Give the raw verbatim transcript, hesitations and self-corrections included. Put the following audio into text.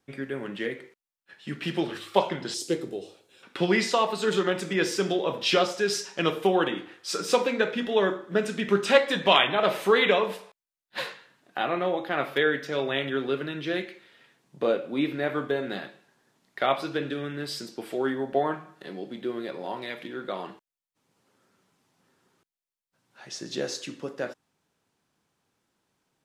think you're doing, Jake? You people are fucking despicable. Police officers are meant to be a symbol of justice and authority. S- something that people are meant to be protected by, not afraid of. I don't know what kind of fairy tale land you're living in, Jake, but we've never been that. Cops have been doing this since before you were born, and we'll be doing it long after you're gone. I suggest you put that